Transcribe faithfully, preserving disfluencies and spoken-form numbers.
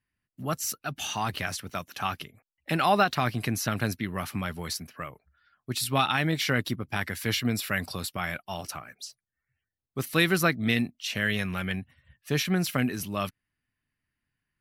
What's a podcast without the talking? And all that talking can sometimes be rough on my voice and throat, which is why I make sure I keep a pack of Fisherman's Friend close by at all times. With flavors like mint, cherry, and lemon, Fisherman's Friend is loved